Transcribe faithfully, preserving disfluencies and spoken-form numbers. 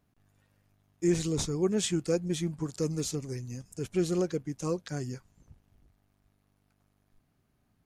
És la segona ciutat més important de Sardenya, després de la capital Càller.